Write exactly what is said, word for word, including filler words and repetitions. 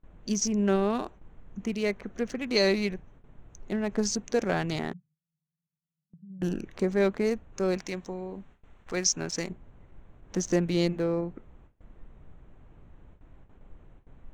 Y si no, diría que preferiría vivir en una casa subterránea. L- Qué feo que todo el tiempo, pues no sé, te estén viendo.